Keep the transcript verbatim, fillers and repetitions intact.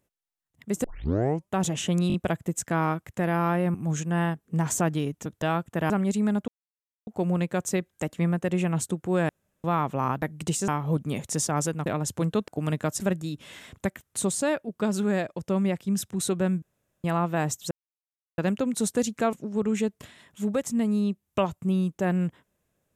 Vy jste ta řešení praktická, která je možné nasadit, ta, která zaměříme na tu komunikaci. Teď víme tedy, že nastupuje nová vláda, když se hodně chce sázet na alespoň to komunikaci tvrdí. Tak co se ukazuje o tom, jakým způsobem měla vést? Vzhledem tomu, co jste říkal v úvodu, že vůbec není platný ten